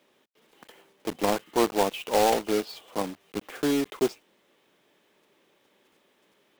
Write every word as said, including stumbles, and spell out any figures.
The blackbird watched all this from the tree twist